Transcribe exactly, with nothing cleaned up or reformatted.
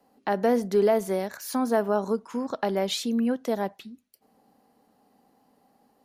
à base de laser sans avoir recours à la chimiothérapie.